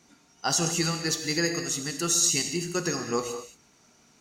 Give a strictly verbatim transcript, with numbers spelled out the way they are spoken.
ha surgido un despliegue de conocimientos científico-tecnológico.